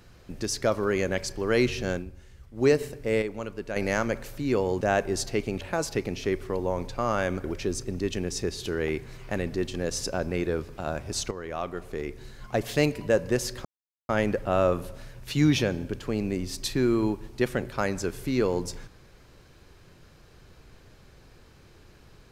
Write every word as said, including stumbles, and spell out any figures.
discovery and exploration with a, one of the dynamic field that is taking, has taken shape for a long time, which is indigenous history and indigenous uh, native uh, historiography. I think that this kind of fusion between these two different kinds of fields